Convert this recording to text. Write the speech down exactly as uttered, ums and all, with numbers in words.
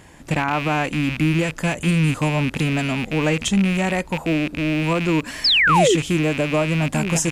trava i biljaka i njihovom primenom u lečenju. Ja rekoh u uvodu više hiljada godina, tako da. se